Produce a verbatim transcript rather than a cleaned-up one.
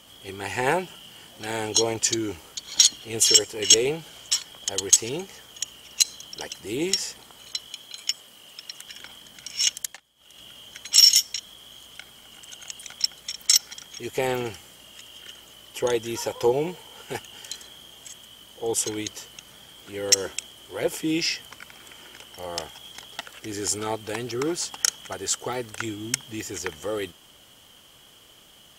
in my hand. Now I'm going to insert again everything like this. You can try this at home also with your red fish, or this is not dangerous but it's quite good. This is a very